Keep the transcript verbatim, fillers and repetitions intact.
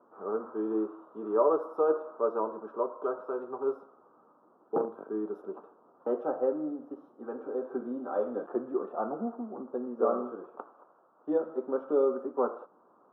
Ja, für jede Jahreszeit, weil es ja Anti-Beschlag gleichzeitig noch ist. Und für das Licht. Welcher Helm sich eventuell für wen eignet? Können die euch anrufen und wenn die sagen, ja, natürlich. Hier, ich möchte bis ich was